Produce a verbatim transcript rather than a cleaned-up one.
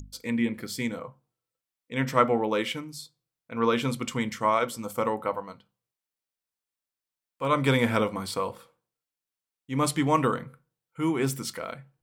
Indian Casino, Intertribal Relations, and Relations between Tribes and the Federal Government. But I'm getting ahead of myself. You must be wondering, who is this guy?